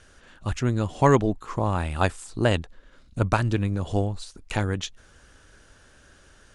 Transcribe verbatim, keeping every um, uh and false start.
Uttering a horrible cry, I fled, abandoning the horse, the carriage,